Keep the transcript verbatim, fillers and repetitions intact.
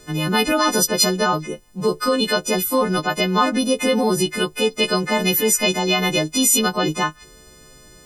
Ne ha mai provato Special Dog? Bocconi cotti al forno, patè morbidi e cremosi, crocchette con carne fresca italiana di altissima qualità.